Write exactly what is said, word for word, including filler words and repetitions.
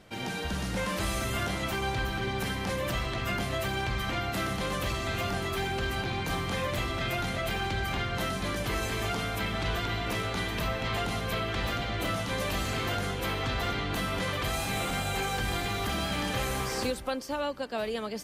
Si us pensàveu que acabaríem aquesta